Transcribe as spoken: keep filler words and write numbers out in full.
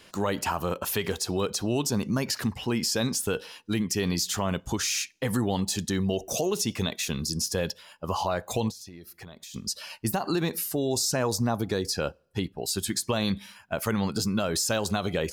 great to have a, a figure to work towards. And it makes complete sense that LinkedIn is trying to push everyone to do more quality connections instead of a higher quantity of connections. Is that limit for Sales Navigator people? So to explain, uh, for anyone that doesn't know, Sales Navigator